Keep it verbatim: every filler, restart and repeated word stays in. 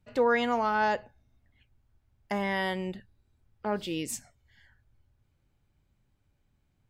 Dorian a lot. And, oh geez.